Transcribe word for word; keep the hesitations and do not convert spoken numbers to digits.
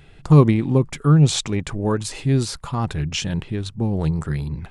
Toby looked earnestly towards his cottage and his bowling green.